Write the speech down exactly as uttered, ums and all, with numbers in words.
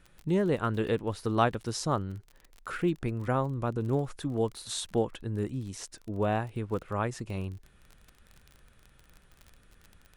Nearly under it was the light of the sun, creeping round by the north towards the spot in the east, where he would rise again.